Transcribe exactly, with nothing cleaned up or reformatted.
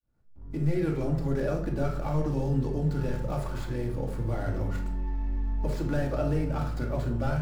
In Nederland worden elke dag oudere honden onterecht afgeschreven of verwaarloosd. Of ze blijven alleen achter als hun baas